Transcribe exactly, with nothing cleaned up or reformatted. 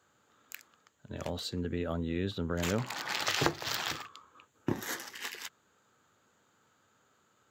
and they all seem to be unused and brand new.